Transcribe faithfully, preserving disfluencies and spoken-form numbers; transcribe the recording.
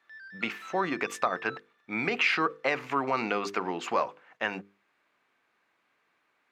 Before you get started, make sure everyone knows the rules well, and